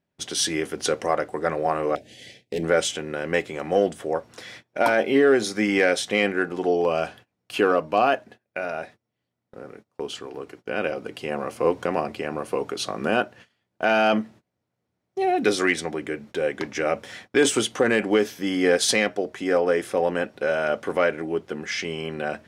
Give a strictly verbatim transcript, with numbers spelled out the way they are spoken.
to see if it's a product we're going to want to uh, invest in uh, making a mold for. Uh, here is the uh, standard little uh, Cura butt. Uh, a closer look at that out of the camera, folk. Come on, camera, focus on that. Um, yeah, it does a reasonably good uh, good job. This was printed with the uh, sample P L A filament uh, provided with the machine. Uh,